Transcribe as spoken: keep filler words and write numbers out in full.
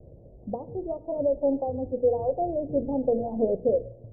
বাকি রক্ষণাবেক্ষণ কর্মসূচির আওতায় এই সিদ্ধান্ত নেওয়া হয়েছে।